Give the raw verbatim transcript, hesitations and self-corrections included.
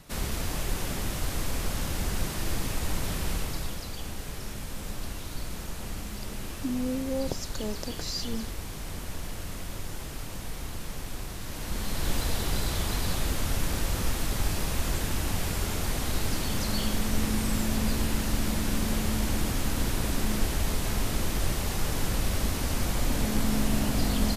Нью-Йоркское такси.